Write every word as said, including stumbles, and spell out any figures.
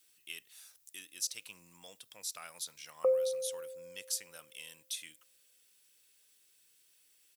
it is taking multiple styles and genres and sort of mixing them into